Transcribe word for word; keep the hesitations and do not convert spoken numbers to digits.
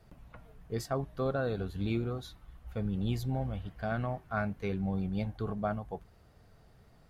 Es autora de los libros "Feminismo mexicano ante el movimiento urbano popular.